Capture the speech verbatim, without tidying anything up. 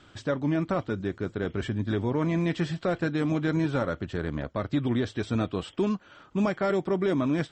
Este argumentată de către președintele Voronin necesitatea de modernizare a P C R M. Partidul este sănătos tun, numai că are o problemă, nu este